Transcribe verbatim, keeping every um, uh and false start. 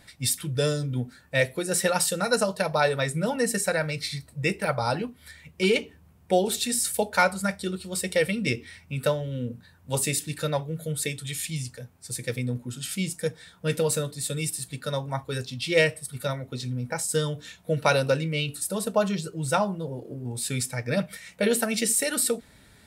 estudando, é, coisas relacionadas ao trabalho, mas não necessariamente de, de trabalho, e posts focados naquilo que você quer vender. Então, você explicando algum conceito de física, se você quer vender um curso de física, ou então você é nutricionista explicando alguma coisa de dieta, explicando alguma coisa de alimentação, comparando alimentos. Então, você pode usar o, o seu Instagram para justamente ser o seu